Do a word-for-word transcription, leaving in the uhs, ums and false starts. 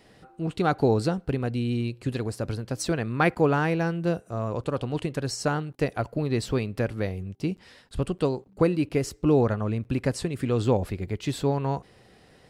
Ultima cosa, prima di chiudere questa presentazione, Michael Hyland, uh, ho trovato molto interessante alcuni dei suoi interventi, soprattutto quelli che esplorano le implicazioni filosofiche che ci sono